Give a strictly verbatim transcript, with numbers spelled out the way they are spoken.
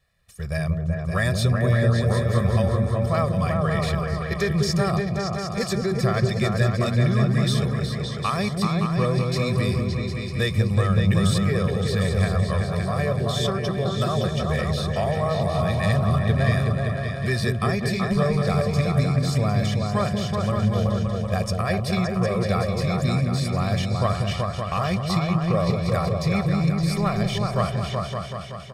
For them, ransomware, work from home, cloud migration, it didn't stop. It's a good time to give them a new resource, I T Pro T V. They can learn new skills and have a reliable, searchable knowledge base all online and on demand. Visit itpro.tv slash crunch to learn more. That's itpro.tv slash crunch. itpro.tv slash crunch.